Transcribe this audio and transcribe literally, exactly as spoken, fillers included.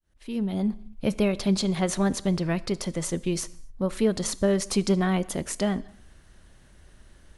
Few men, if their attention has once been directed to this abuse, will feel disposed to deny its extent.